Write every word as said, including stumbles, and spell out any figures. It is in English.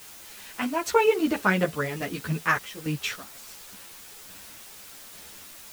And that's why you need to find a brand that you can actually trust.